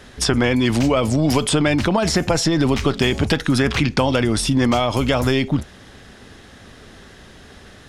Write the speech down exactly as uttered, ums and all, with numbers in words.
Semaine et vous, à vous, votre semaine, comment elle s'est passée de votre côté? Peut-être que vous avez pris le temps d'aller au cinéma, regarder, écouter.